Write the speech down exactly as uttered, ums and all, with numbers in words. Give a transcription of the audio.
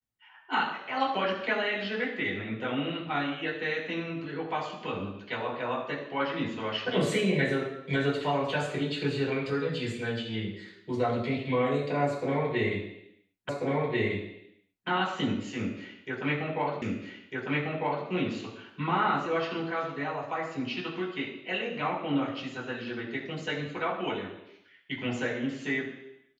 Ah, ela pode porque ela é LGBT, né, então aí até tem eu passo o pano, porque ela ela até pode nisso, eu acho Não, que sim, mas eu, mas eu tô falando que as críticas giram em torno disso, né? De usar do Pink Money para se promover. Para promover. Ah, sim, sim. Eu também concordo sim, eu também concordo com isso. Mas eu acho que no caso dela faz sentido, porque é legal quando artistas L G B T conseguem furar a bolha, e conseguem ser